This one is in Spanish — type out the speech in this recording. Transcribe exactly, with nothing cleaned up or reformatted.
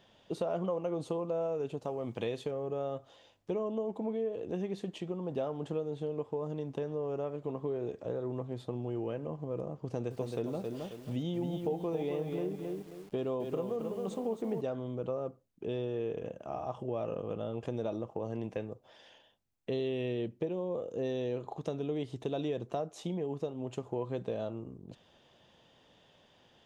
O sea, es una buena consola, de hecho está a buen precio ahora. Pero no, como que desde que soy chico no me llama mucho la atención los juegos de Nintendo, ¿verdad? Reconozco que hay algunos que son muy buenos, ¿verdad? Justamente estos Zelda. Vi un poco de gameplay, pero, pero no, no, no son juegos que me llamen, ¿verdad? Eh, a, a jugar, ¿verdad? En general los juegos de Nintendo. Eh, pero eh, justamente lo que dijiste, la libertad, sí me gustan muchos juegos que te dan